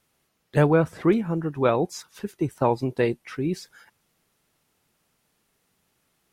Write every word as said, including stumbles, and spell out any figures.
There were three hundred wells, fifty thousand date trees